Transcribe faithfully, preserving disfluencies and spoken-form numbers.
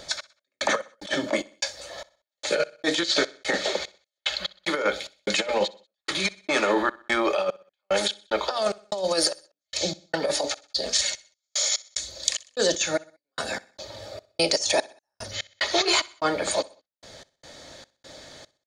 two weeks. So it's just a, give a, a general, could you give me an overview of Times Nicole? Oh, Nicole was a wonderful person. She was a terrific mother. I need to stress that. We had wonderful